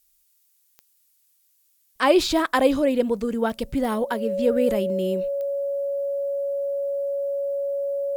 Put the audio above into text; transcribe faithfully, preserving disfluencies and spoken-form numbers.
Aisha araihũrĩire mũthuri wake pilau agĩthiĩ wĩra-inĩ.